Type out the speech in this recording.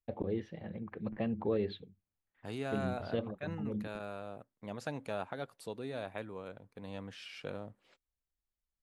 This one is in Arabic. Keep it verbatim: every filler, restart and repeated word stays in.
كويسة يعني، يمكن مكان كويس هي في المسافة المكان والحاجات ك دي. يعني مثلا كحاجة اقتصادية هي حلوة، لكن هي مش